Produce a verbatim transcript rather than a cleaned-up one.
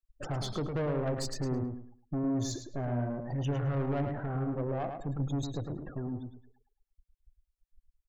classical player likes to use uh, his or her right hand a lot to produce different tones.